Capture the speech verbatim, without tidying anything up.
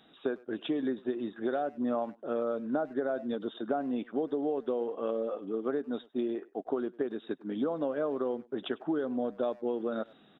se pričeli z izgradnjo, nadgradnjo dosedanjih vodovodov v vrednosti okoli petdeset milijonov evrov. Pričakujemo, da bo v